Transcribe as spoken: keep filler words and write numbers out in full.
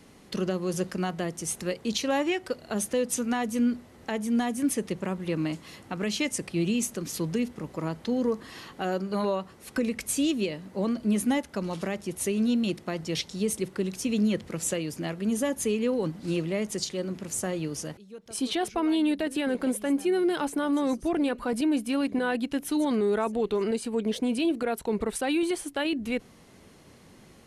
трудовое законодательство, и человек остается на один, один на один с этой проблемой, обращается к юристам, в суды, в прокуратуру, но в коллективе он не знает, к кому обратиться и не имеет поддержки, если в коллективе нет профсоюзной организации или он не является членом профсоюза. Сейчас, по мнению Татьяны Константиновны, основной упор необходимо сделать на агитационную работу. На сегодняшний день в городском профсоюзе состоит две